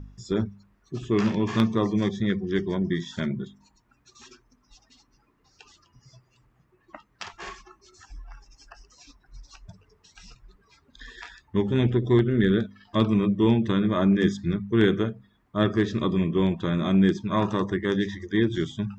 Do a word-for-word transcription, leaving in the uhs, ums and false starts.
ise bu sorunu ortadan kaldırmak için yapılacak olan bir işlemdir. Nokta nokta koyduğum yere adını, doğum tarihini ve anne ismini, buraya da arkadaşın adını, doğum tarihini, anne ismini alt alta gelecek şekilde yazıyorsun.